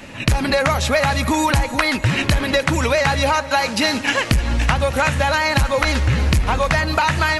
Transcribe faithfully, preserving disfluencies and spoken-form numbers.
Them in the rush where I be cool like wind. Them in the cool where I be hot like gin. I go cross the line, I go win. I go bend back my